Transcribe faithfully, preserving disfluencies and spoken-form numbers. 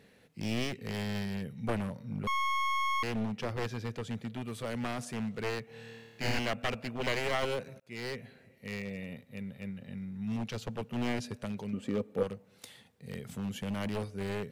Y eh, bueno, lo que muchas veces estos institutos además siempre tienen la particularidad que eh, en, en, en muchas oportunidades están conducidos por eh, funcionarios de